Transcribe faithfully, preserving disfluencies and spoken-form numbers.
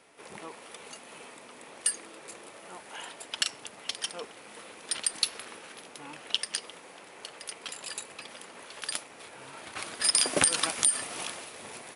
Oh. Oh. Oh. No.